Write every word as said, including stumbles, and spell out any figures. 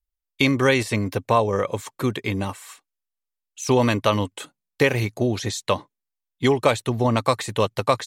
Embracing the Power of Good Enough. Suomentanut Terhi Kuusisto. Julkaistu vuonna kaksituhattakaksitoista.